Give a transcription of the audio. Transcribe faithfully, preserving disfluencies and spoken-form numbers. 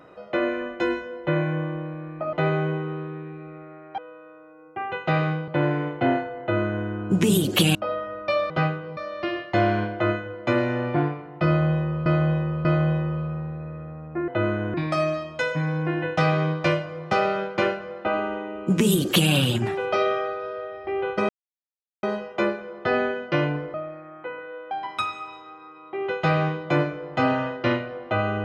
Big. B game.